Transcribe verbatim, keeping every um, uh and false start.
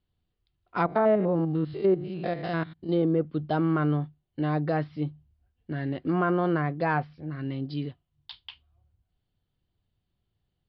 Akwa Ibom bụ steeti kacha na-emepụta mmanụ na gaasị na Naịjirịa.